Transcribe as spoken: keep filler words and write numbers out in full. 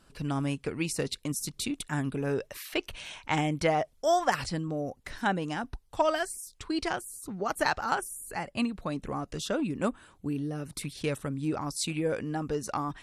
Economic Research Institute, Anglo F I C, and uh, all that and more coming up. Call us, tweet us, WhatsApp us at any point throughout the show. You know, we love to hear from you. Our studio numbers are